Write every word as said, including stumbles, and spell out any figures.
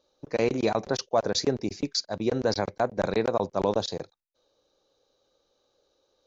que ell i altres quatre científics havien desertat darrere del teló d'acer.